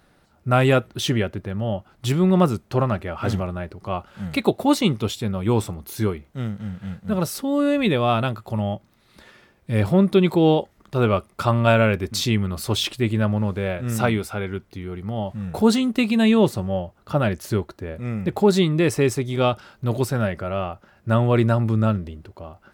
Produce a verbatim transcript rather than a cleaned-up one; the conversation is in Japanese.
内野守備やってても自分がまず取らなきゃ始まらないとか、うん、結構個人としての要素も強い、うんうんうんうん、だからそういう意味ではなんかこの、えー、本当にこう例えば考えられてチームの組織的なもので左右されるっていうよりも、うん、個人的な要素もかなり強くて、うん、で個人で成績が残せないから何割何分何厘とか